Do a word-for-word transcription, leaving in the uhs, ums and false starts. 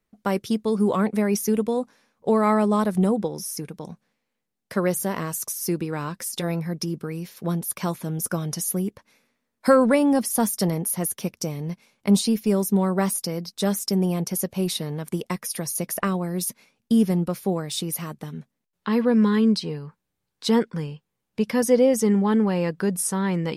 by people who aren't very suitable, or are a lot of nobles suitable? Carissa asks Subirax during her debrief once Keltham's gone to sleep. Her ring of sustenance has kicked in, and she feels more rested just in the anticipation of the extra six hours, even before she's had them. I remind you, gently, because it is in one way a good sign that